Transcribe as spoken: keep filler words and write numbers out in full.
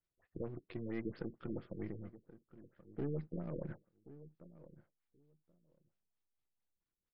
Era porque me había que salir con la familia, me había que salir con la familia. Pero igual estaba buena, pero igual estaba buena.